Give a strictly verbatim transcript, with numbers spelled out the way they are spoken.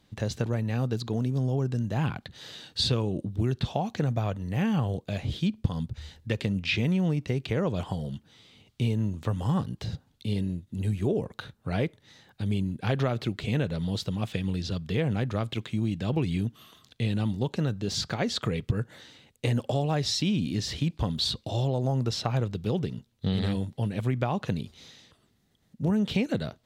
tested right now that's going even lower than that. So we're talking about now a heat pump that can genuinely take care of a home in Vermont, in New York, right? I mean, I drive through Canada. Most of my family's up there, and I drive through Q E W, and I'm looking at this skyscraper, and all I see is heat pumps all along the side of the building, mm-hmm. you know, on every balcony. We're in Canada.